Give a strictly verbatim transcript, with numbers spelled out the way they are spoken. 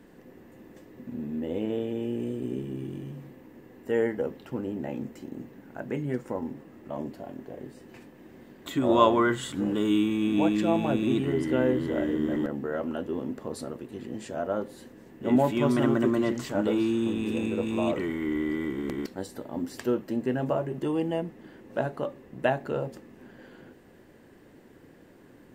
May third of twenty nineteen. I've been here for a long time, guys. Two um, hours later. Watch all my videos, guys. I remember I'm not doing post notification shoutouts. No a more few post minute, minutes later. I still, I'm still thinking about it, doing them. Back up, back up.